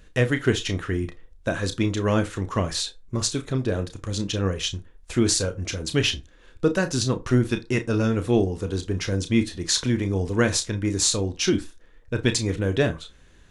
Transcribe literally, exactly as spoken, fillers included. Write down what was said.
Every Christian creed that has been derived from Christ must have come down to the present generation through a certain transmission, but that does not prove that it alone of all that has been transmuted, excluding all the rest, can be the sole truth, admitting of no doubt.